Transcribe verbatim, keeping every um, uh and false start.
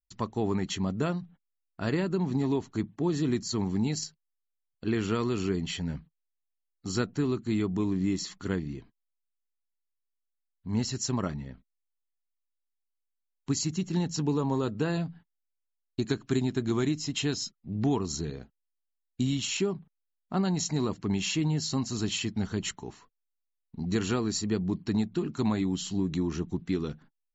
спакованный чемодан, а рядом в неловкой позе лицом вниз лежала женщина. Затылок ее был весь в крови. Месяцем ранее. Посетительница была молодая и, как принято говорить сейчас, борзая. И еще она не сняла в помещении солнцезащитных очков. Держала себя, будто не только мои услуги уже купила,